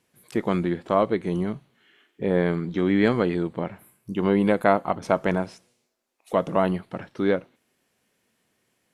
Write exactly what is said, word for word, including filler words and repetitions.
que cuando yo estaba pequeño, eh, yo vivía en Valledupar. Yo me vine acá hace apenas cuatro años para estudiar.